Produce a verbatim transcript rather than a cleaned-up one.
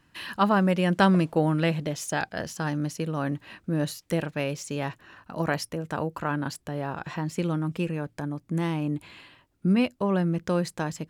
Avainmedian tammikuun lehdessä saimme silloin myös terveisiä Orestilta Ukrainasta ja hän silloin on kirjoittanut näin. Me olemme toistaiseksi